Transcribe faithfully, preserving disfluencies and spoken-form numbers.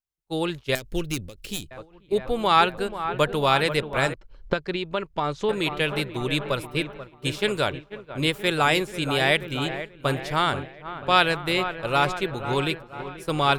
कोल जयपुर दी बक्खी उपमार्ग बटोआरै दे परैंत्त तकरीबन पंज सौ मीटर दी दूरी पर स्थित किशनगढ़, नेफेलाइन सिनियाइट दी पन्छान भारत दे राश्ट्री भूगोलिक स्मारकें